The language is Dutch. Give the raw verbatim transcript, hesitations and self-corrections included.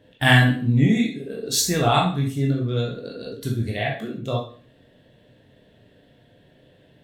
En nu, stilaan, beginnen we te begrijpen dat